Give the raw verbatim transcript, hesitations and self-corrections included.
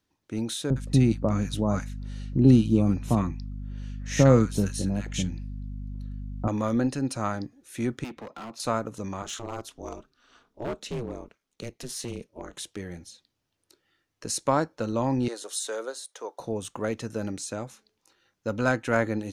being served tea by his wife, Li Yuanfang, shows this in action. A moment in time few people outside of the martial arts world or tea world get to see or experience. Despite the long years of service to a cause greater than himself, the Black Dragon is